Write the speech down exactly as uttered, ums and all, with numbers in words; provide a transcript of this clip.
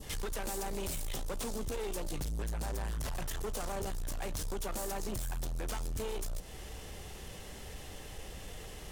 Uchagalani, Wachugutela, Uchagala, Uchagala, Uchagala, Bebakte.